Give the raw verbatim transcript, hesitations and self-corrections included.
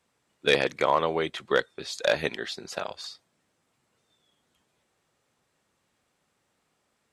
They had gone away to breakfast at Henderson's house.